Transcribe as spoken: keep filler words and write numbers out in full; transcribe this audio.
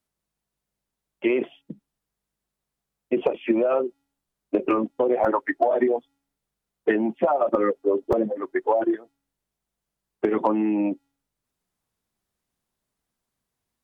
que es esa ciudad de productores agropecuarios, pensada para los productores agropecuarios, pero con